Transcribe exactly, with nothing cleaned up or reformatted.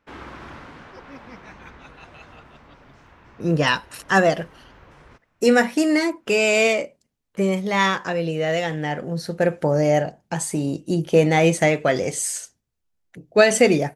Ya, a ver, imagina que tienes la habilidad de ganar un superpoder así y que nadie sabe cuál es. ¿Cuál sería?